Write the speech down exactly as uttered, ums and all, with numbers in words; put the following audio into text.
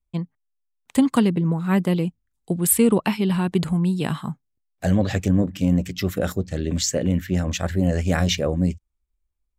بتنقلب المعادلة وبصيروا أهلها بدهم إياها. المضحك المبكي إنك تشوفي أخوتها اللي مش سائلين فيها ومش عارفين إذا هي عايشة أو ميت.